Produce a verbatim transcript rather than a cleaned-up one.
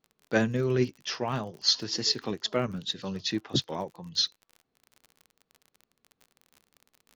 Bernoulli trials statistical experiments with only two possible outcomes.